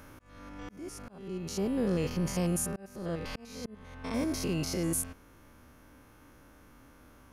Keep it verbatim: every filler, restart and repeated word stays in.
This copy generally contains workflow location and features.